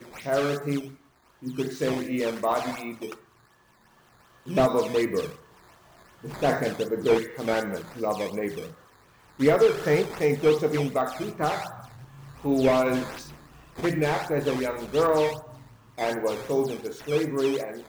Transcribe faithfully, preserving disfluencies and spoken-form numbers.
charity. You could say he embodied love of neighbor, the second of the great commandments, love of neighbor. The other saint, Saint Josephine Bakhita, who was kidnapped as a young girl and was sold into slavery and